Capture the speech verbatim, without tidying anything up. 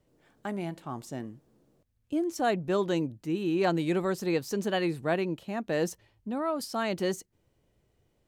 I'm Ann Thompson. Inside Building D on the University of Cincinnati's Reading campus, neuroscientists